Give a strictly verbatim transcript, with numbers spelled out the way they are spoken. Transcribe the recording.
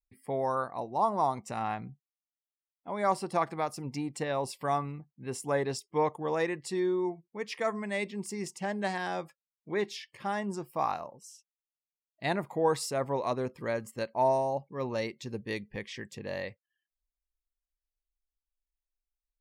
for a long, long time. And we also talked about some details from this latest book related to which government agencies tend to have which kinds of files. And of course, several other threads that all relate to the big picture today.